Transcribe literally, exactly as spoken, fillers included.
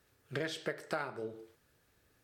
respectabel.